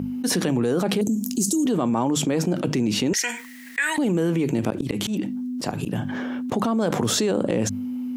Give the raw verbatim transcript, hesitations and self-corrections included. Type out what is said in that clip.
Til Remoulade-raketten. I studiet var Magnus Madsen og Dennis Jensen. Øvrige medvirkende var Ida Kiel. Tak, Ida. Programmet er produceret af